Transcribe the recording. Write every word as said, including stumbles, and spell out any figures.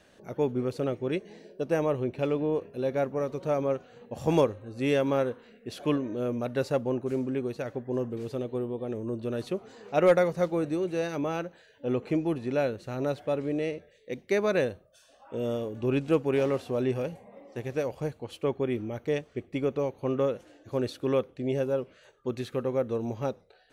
আকৌ বিবেচনা কৰি যাতে আমাৰ সংখ্যালঘু এলেকাৰ পৰা তথা আমাৰ অসমৰ যি আমাৰ স্কুল মাদ্ৰাসা বন্ধ কৰিম বুলি কৈছে আকৌ পুনৰ বিবেচনা কৰিবৰ কাৰণে অনুৰোধ জনাইছোঁ আৰু এটা কথা কৈ দিওঁ যে আমাৰ লখিমপুৰ জিলাৰ শাহনাজ পাৰভিনে একেবাৰে দৰিদ্ৰ পৰিয়ালৰ ছোৱালী হয় তেখেতে অশেষ কষ্ট কৰি মাকে ব্যক্তিগত খণ্ড এখন স্কুলত তিনি হাজাৰ পঁচিছশ টকাৰ দৰমহাত